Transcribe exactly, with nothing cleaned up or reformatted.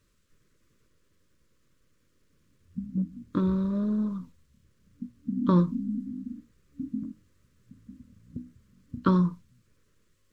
아, 어, 어.